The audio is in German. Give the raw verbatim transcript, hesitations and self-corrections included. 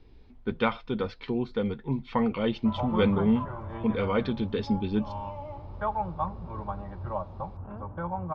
bedachte das Kloster mit umfangreichen Zuwendungen und erweiterte dessen Besitz.